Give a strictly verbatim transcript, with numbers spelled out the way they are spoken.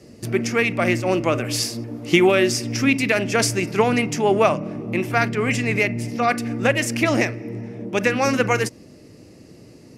Betrayed by his own brothers. He was treated unjustly, thrown into a well. In fact, originally they had thought, let us kill him. But then one of the brothers